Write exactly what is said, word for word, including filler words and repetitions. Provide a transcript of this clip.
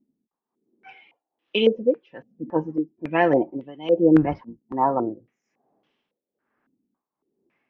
It is of interest because it is prevalent in vanadium metals and alloys.